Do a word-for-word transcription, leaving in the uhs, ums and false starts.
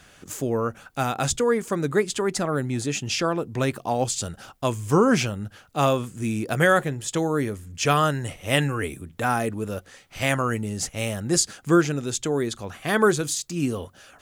for uh, a story from the great storyteller and musician Charlotte Blake Alston, a version of the American story of John Henry, who died with a hammer in his hand. This version of the story is called Hammers of Steel,